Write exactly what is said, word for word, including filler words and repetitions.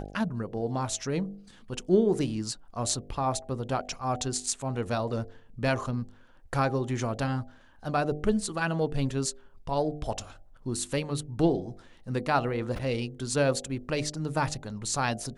admirable mastery, but all these are surpassed by the Dutch artists van der Velde, Berchem, Karel Dujardin, and by the prince of animal painters, Paul Potter, whose famous bull in the Gallery of The Hague deserves to be placed in the Vatican beside the